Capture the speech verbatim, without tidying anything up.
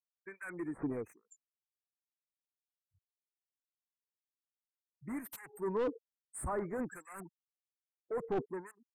Birinden birisini yaşıyor. Bir toplumu saygın kılan, o toplumun